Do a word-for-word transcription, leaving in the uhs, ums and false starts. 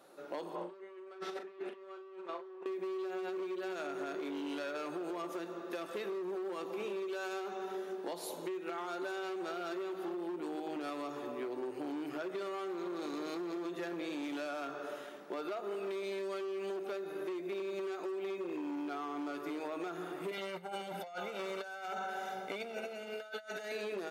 رب المشرق والمغرب لا إله إلا هو فاتخذه وكيلا واصبر على ما يقولون واهجرهم هجرا جميلا وذرني والمكذبين أولي النعمة ومهلهم قليلا إن لدينا